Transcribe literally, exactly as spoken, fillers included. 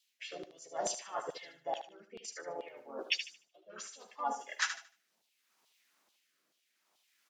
She was less positive that Murphy's earlier works, although still positive.